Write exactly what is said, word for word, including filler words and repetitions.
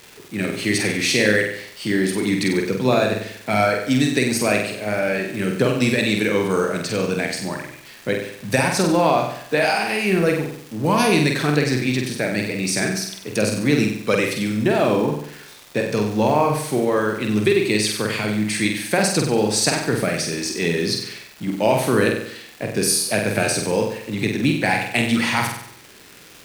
you know, here's how you share it, here's what you do with the blood, uh, even things like, uh, you know, don't leave any of it over until the next morning, right? That's a law that, I, you know, like, why in the context of Egypt does that make any sense? It doesn't really, but if you know that the law for, in Leviticus, for how you treat festival sacrifices is you offer it at this at the festival and you get the meat back and you have